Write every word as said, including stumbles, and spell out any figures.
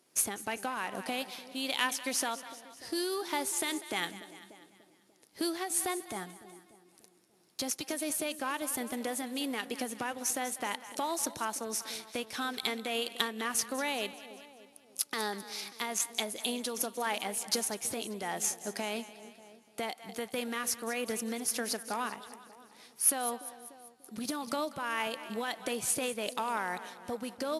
sent by God, okay? You need to ask yourself, who has sent them? Who has sent them? Just because they say God has sent them doesn't mean that, because the Bible says that false apostles, they come and they uh, masquerade um, as, as angels of light, as just like Satan does, okay? That, that they masquerade as ministers of God. So we don't go by what they say they are, but we go